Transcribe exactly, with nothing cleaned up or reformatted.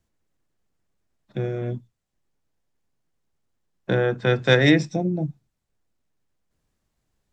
آه، آه، تا تا ايه استنى.